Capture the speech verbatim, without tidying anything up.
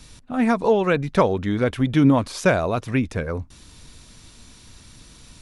I have already told you that we do not sell at retail.